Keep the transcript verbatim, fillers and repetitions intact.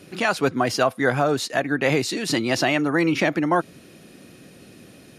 Podcast with myself, your host, Edgar De Jesus. And yes, I am the reigning champion of marketing.